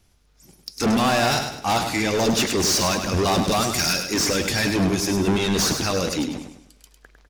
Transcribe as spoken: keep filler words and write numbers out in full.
The Maya archaeological site of La Blanca is located within the municipality.